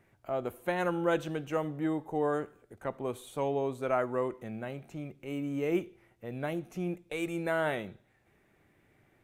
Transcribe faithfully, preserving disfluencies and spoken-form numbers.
Uh, the Phantom Regiment Drum Bugle Corps, a couple of solos that I wrote in nineteen eighty-eight and nineteen eighty-nine.